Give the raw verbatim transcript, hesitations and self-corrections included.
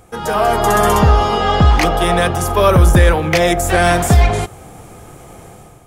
Dark room, looking at these photos, they don't make sense.